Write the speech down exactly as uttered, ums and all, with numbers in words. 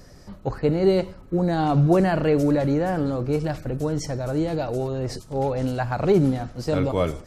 o genere una buena regularidad en lo que es la frecuencia cardíaca o, de, o en las arritmias, ¿no es cierto? Tal cual.